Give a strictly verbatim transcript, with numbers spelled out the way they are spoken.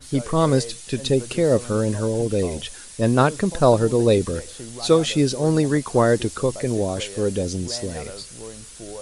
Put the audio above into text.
He promised to take care of her in her old age, and not compel her to labor, so she is only required to cook and wash for a dozen slaves.